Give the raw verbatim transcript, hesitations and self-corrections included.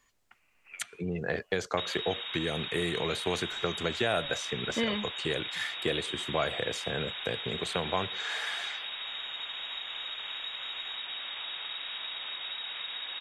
niin S kaksi -oppijan ei ole suositeltava jäädä sinne selkokiel, kielisyysvaiheeseen, että, että niin kuin se on vaan